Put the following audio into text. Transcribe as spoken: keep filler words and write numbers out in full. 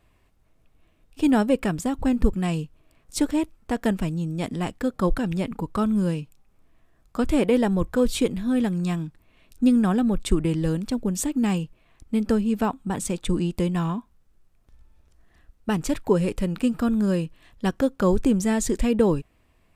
Khi nói về cảm giác quen thuộc này, trước hết ta cần phải nhìn nhận lại cơ cấu cảm nhận của con người. Có thể đây là một câu chuyện hơi lằng nhằng, nhưng nó là một chủ đề lớn trong cuốn sách này, nên tôi hy vọng bạn sẽ chú ý tới nó. Bản chất của hệ thần kinh con người là cơ cấu tìm ra sự thay đổi.